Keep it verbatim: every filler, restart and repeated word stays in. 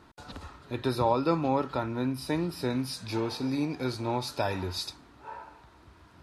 It is all the more convincing since Jocelyn is no stylist.